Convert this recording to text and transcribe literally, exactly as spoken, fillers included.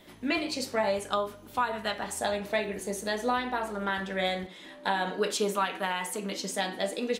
miniature sprays of five of their best-selling fragrances. So there's lime, basil and mandarin, um, which is like their signature scent. There's English